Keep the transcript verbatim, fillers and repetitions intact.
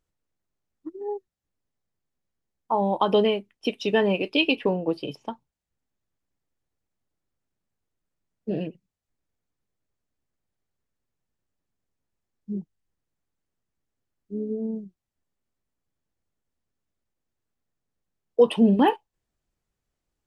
어, 아, 너네 집 주변에 이게 뛰기 좋은 곳이 있어? 응, 응. 음. 어, 정말?